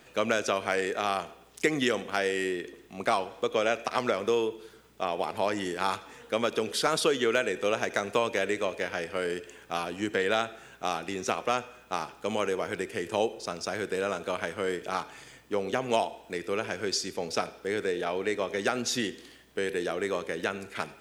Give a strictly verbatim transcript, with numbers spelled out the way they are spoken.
咁咧就係啊經驗係唔夠，不過咧膽量都啊還可以嚇。咁啊仲生需要咧嚟到咧係更多嘅呢個嘅係去啊預備啦、啊練習啦啊。咁我哋為佢哋祈禱，神使佢哋咧能夠係去啊用音樂嚟到咧係去侍奉神，俾佢哋有呢個嘅恩賜，俾佢哋有呢個嘅殷勤。